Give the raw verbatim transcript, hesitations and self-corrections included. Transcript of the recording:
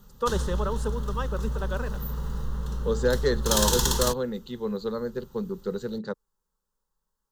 Y se demora un segundo más y perdiste la carrera. O sea que el trabajo es un trabajo en equipo, no solamente el conductor es el encargado.